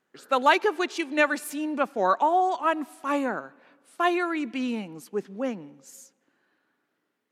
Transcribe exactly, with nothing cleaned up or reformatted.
the like of which you've never seen before, all on fire, fiery beings with wings.